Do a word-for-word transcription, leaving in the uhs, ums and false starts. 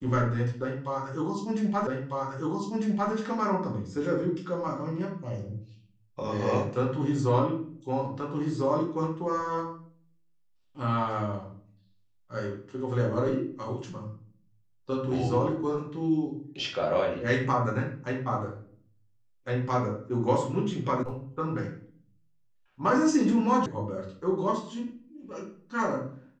que vai dentro da empada. Eu gosto muito de empada, da empada. Eu gosto muito de empada de camarão também. Você já viu que camarão é minha praia, né? É, Aham. tanto o risole, com- tanto o risole quanto a, a, aí, o que que eu falei agora aí? A última? Tanto o O risole quanto é escarole? a empada, né? A empada. A empada. Eu gosto muito de empada também. Mas assim, de um modo, Roberto, eu gosto de, cara.